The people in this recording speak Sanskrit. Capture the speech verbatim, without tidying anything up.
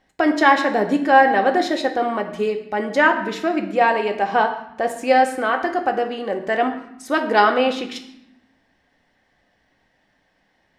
पञ्चाशदधिक नवदशशतं मध्ये पञ्जाब् विश्वविद्यालयतः तस्य स्नातकपदवीनन्तरं स्वग्रामे शिक्ष